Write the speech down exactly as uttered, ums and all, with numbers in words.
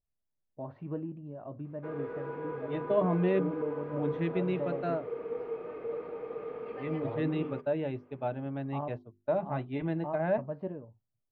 Possible ही नहीं है। अभी मैंने रिसेंटली ये मैंने तो हमें, दो लोगों ने मुझे भी नहीं अनकवर पता। किया। ये मुझे नहीं भाई पता, या इसके बारे में मैं नहीं कह आप सकता। हाँ, आप ये मैंने आप कहा है। समझ रहे हो?